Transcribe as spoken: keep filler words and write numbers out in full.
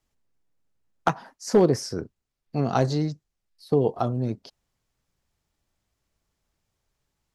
あ、そうです。うん、味、そう、あのね、